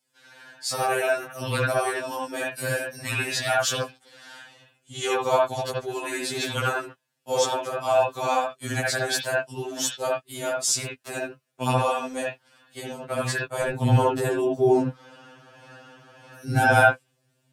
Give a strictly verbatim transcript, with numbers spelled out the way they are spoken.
Sarjan luetaan ilmamme neljäs joka kohtapuoliin sisällön osalta alkaa yhdeksännestä luvusta ja sitten palaamme hieman taaksepäin kolmanteen lukuun. Nämä